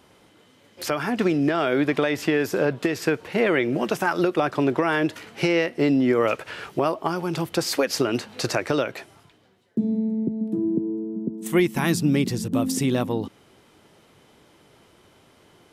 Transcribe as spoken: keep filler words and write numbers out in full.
So how do we know the glaciers are disappearing? What does that look like on the ground here in Europe? Well, I went off to Switzerland to take a look. three thousand metres above sea level,